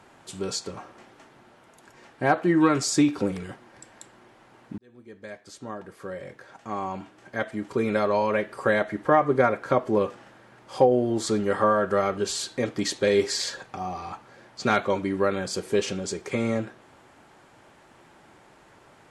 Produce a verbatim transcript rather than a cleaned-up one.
Vista. After you run CCleaner, then we get back to Smart Defrag. Um, after you cleaned out all that crap, you probably got a couple of holes in your hard drive, just empty space. Uh, it's not going to be running as efficient as it can.